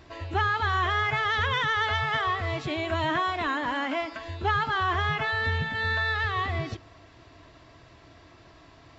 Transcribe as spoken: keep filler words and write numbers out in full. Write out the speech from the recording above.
बाबा हरा शिव हरा है बाबा हरा।